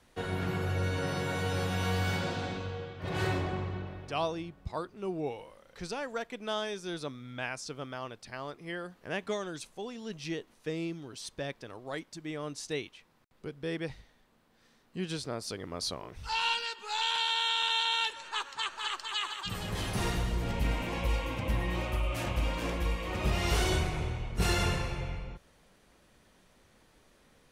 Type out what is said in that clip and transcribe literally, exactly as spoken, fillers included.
Dolly Parton Award. Because I recognize there's a massive amount of talent here, and that garners fully legit fame, respect, and a right to be on stage. But baby, you're just not singing my song.